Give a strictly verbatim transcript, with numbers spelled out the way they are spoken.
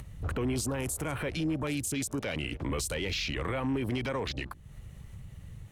Кто не знает страха и не боится испытаний. Настоящий рамный внедорожник.